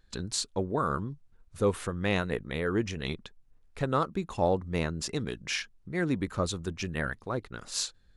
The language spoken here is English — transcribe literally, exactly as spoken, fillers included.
A worm, though from man it may originate, cannot be called man's image, merely because of the generic likeness.